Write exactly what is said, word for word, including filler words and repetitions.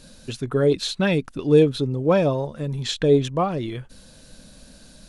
There's the great snake that lives in the well, and he stays by you.